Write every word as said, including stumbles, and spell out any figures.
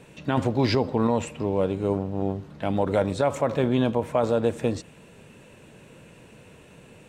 Ne-am făcut jocul nostru, adică ne-am organizat foarte bine pe faza defensivă.